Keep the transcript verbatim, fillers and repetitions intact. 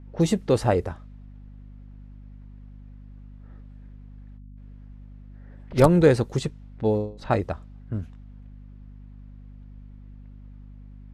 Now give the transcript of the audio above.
구십 도 사이다. 영 도에서 구십 도 사이다. 음.